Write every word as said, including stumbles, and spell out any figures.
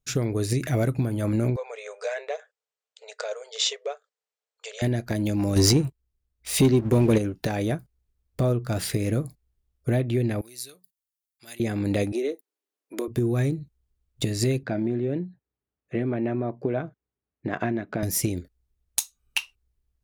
Omushongozi abarikumanywa munonga omuri Uganda ni Karungi Shiba, Juliana Kanyomozi, Philip Bongole Lutaya, Paul Kafeero, Radio na Weasel, Mariam Ndagire, Bobby Wine, Jose Chameleone, Rema Namakula na Anna Kansiime.